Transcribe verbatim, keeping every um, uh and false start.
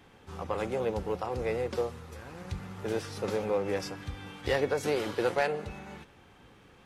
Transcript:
Apalagi yang lima puluh tahun kayaknya itu itu sesuatu yang luar biasa. Ya kita sih Peter Pan